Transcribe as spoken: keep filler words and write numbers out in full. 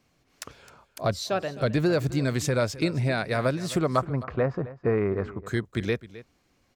Og, Sådan. og det ved jeg, fordi når vi sætter os ind her, jeg har været lidt i tvivl om, hvilken klasse øh, jeg skulle købe billet